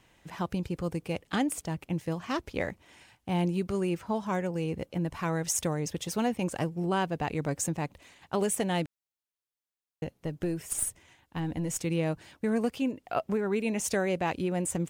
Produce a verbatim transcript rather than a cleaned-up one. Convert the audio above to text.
helping people to get unstuck and feel happier. And you believe wholeheartedly that in the power of stories, which is one of the things I love about your books. In fact, Alyssa and I, the, the booths um, in the studio, we were looking, we were reading a story about you and some